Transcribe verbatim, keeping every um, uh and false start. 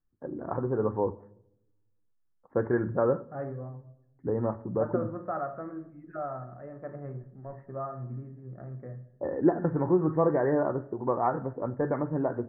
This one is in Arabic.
احدث الاضافات. فاكر البتاع ده؟ ايوه. تلاقيه محطوط بقى فانت كل. بتبص على الافلام الجديده ايا كان ايه هي، مصري بقى انجليزي ايا كان. آه، لا بس ما كنتش بتفرج عليها بقى، بس ببقى عارف، بس انا متابع مثلا، لا